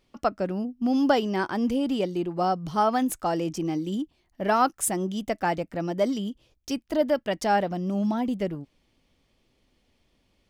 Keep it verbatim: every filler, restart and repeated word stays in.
ನಿರ್ಮಾಪಕರು ಮುಂಬೈನ ಅಂಧೇರಿಯಲ್ಲಿರುವ ಭಾವನ್ಸ್ ಕಾಲೇಜಿನಲ್ಲಿ ರಾಕ್ ಸಂಗೀತ ಕಾರ್ಯಕ್ರಮದಲ್ಲಿ ಚಿತ್ರದ ಪ್ರಚಾರವನ್ನು ಮಾಡಿದರು.